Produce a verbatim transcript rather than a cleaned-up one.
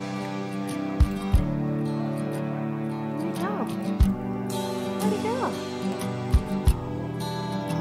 Where'd he go? Where'd he go?